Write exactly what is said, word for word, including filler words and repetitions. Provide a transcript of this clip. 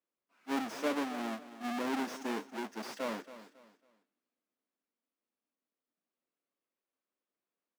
Then suddenly you noticed it with a start.